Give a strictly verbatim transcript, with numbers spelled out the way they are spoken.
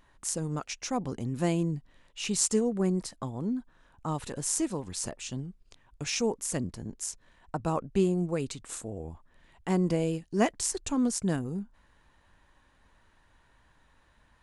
So much trouble in vain. She still went on, after a civil reception, a short sentence about being waited for, and a "let Sir Thomas know"